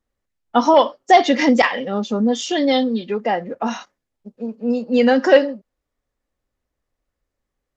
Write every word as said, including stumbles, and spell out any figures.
然后再去看贾玲的时候，那瞬间你就感觉啊，你你你能跟